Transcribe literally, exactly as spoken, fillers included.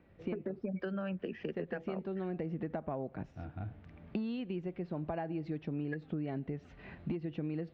setecientos noventa y siete, setecientos noventa y siete tapabocas. Ajá. Y dice que son para dieciocho mil estudiantes, dieciocho mil